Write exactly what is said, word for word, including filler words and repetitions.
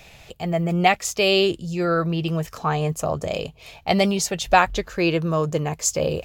And then the next day you're meeting with clients all day. And then you switch back to creative mode the next day.